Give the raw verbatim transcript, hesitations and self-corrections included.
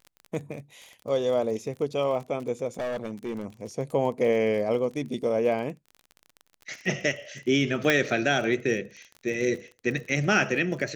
Oye, vale, y sí he escuchado bastante ese asado argentino. Eso es como que algo típico de allá, ¿eh? Y no puede faltar, ¿viste? Te- ten- es más, tenemos que hacer